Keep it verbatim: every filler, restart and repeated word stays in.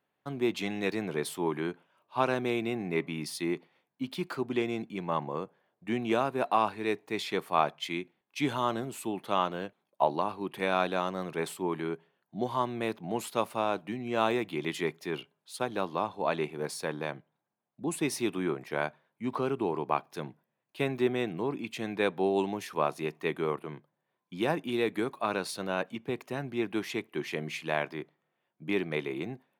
ve cinlerin Resulü, Harameynin Nebisi, iki kıblenin imamı, dünya ve ahirette şefaatçi, cihanın sultanı, Allahu Teala'nın Resulü, Muhammed Mustafa dünyaya gelecektir sallallahu aleyhi ve sellem. Bu sesi duyunca yukarı doğru baktım. Kendimi nur içinde boğulmuş vaziyette gördüm. Yer ile gök arasına ipekten bir döşek döşemişlerdi. Bir meleğin